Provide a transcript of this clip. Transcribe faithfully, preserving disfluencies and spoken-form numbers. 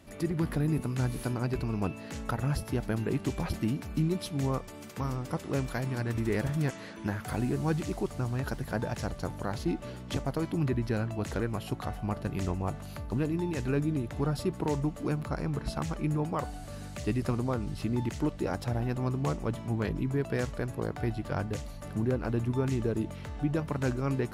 Jadi buat kalian nih tenang aja, tenang aja teman-teman. Karena setiap Pemda itu pasti ingin semua mengangkat U M K M yang ada di daerahnya. Nah, kalian wajib ikut namanya ketika ada acara-acara kurasi. Siapa tahu itu menjadi jalan buat kalian masuk ke Alfamart dan Indomart. Kemudian ini nih ada lagi nih, kurasi produk U M K M bersama Indomart. Jadi teman-teman, di sini diplut di acaranya teman-teman, wajib membayar I B, P R, T N, P W P jika ada. Kemudian ada juga nih dari bidang perdagangan D K